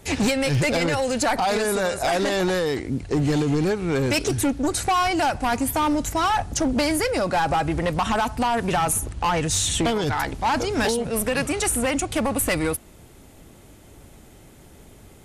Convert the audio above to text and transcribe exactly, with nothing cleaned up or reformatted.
Yemekte gene evet, olacak diyorsunuz. Öyle öyle gelebilir. Peki Türk mutfağıyla Pakistan mutfağı çok benzemiyor galiba birbirine. Baharatlar biraz ayrışıyor evet, galiba değil mi? O, Şimdi ızgara deyince siz en çok kebabı seviyorsunuz.